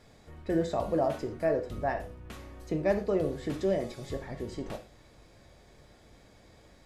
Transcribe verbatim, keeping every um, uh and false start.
这就少不了井盖的存在了。井盖的作用是遮掩城市排水系统。